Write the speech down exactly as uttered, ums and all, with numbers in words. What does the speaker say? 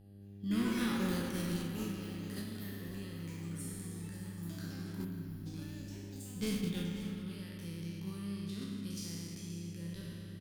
David